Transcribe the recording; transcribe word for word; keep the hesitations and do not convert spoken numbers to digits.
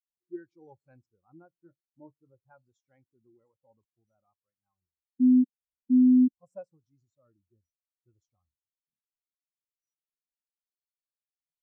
spiritual offensive. I'm not sure most of us have the strength or the wherewithal to pull that off right now. Plus, that's what Jesus already did to the strong.